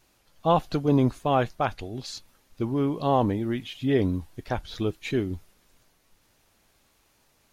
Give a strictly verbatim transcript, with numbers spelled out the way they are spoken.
After winning five battles, the Wu army reached Ying, the capital of Chu.